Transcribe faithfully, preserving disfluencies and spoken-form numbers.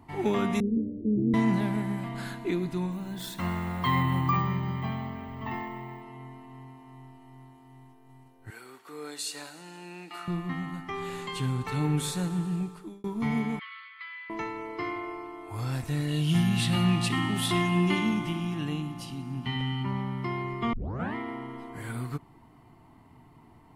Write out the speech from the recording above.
我的心儿有多少，如果想哭就同声哭，我的一生就是你的泪晶。